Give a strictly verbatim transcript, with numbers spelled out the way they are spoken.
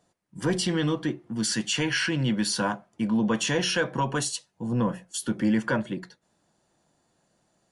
В эти минуты высочайшие небеса и глубочайшая пропасть вновь вступили в конфликт.